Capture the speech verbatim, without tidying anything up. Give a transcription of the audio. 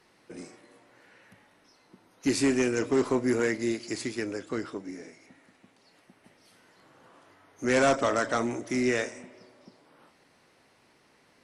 किसी के अंदर कोई खूबी होएगी, किसी के अंदर कोई खूबी होएगी। मेरा थोड़ा काम की है